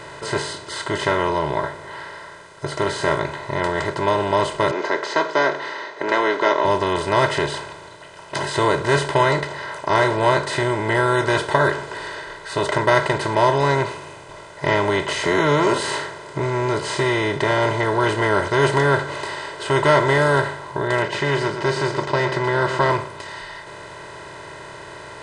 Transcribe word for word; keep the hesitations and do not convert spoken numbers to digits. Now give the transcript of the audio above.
Let's just scooch out a little more. Let's go to seven. And we're going to hit the mouse button to accept that. And now we've got all those notches. So at this point, I want to mirror this part. So let's come back into modeling. And we choose, let's see, down here, where's mirror? There's mirror. So we've got mirror. We're going to choose that this is the plane to mirror from.